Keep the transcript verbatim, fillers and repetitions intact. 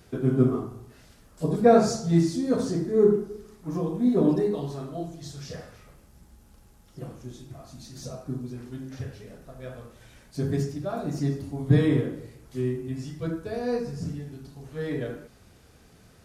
de demain. En tout cas, ce qui est sûr, c'est qu'aujourd'hui, on est dans un monde qui se cherche. Je ne sais pas si c'est ça que vous êtes venu chercher à travers ce festival, essayer de trouver des, des hypothèses, essayer de trouver